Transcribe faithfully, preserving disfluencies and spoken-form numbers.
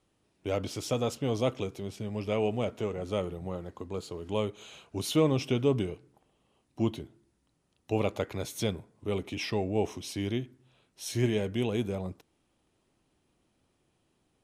Ja bi se sada smio zakleti, mislim, možda je ovo moja teorija zavjere u mojoj nekoj blesavoj glavi, u sve ono što je dobio Putin. Povratak na scenu, veliki show-off u Siriji. Sirija je bila idealan